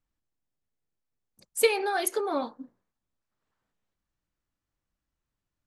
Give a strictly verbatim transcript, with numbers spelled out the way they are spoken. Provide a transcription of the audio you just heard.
Sí, no, es como,